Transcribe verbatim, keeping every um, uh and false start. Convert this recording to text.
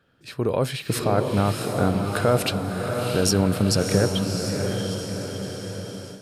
Ich wurde häufig gefragt nach ähm, Curved-Versionen von dieser Cap.